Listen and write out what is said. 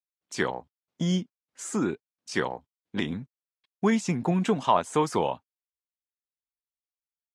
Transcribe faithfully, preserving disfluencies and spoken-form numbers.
九一四九零，微信公众号搜索